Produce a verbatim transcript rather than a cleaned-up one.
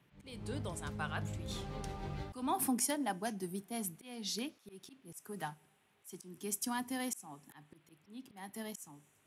Les deux dans un parapluie. Comment fonctionne la boîte de vitesse D S G qui équipe les Skoda? C'est une question intéressante, un peu technique mais intéressante.